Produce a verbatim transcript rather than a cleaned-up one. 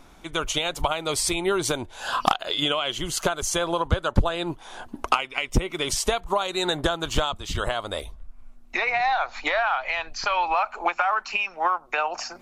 their chance behind those seniors, and uh, you know, as you've kind of said a little bit, they're playing. I, I take it they stepped right in and done the job this year, haven't they? They have, yeah. And so, luck with our team, we're built